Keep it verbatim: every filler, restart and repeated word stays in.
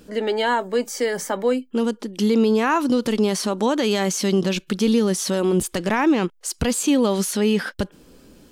для меня быть собой. Ну вот для меня внутренняя свобода, я сегодня даже поделилась в своем инстаграме, спросила у своих подписчиков,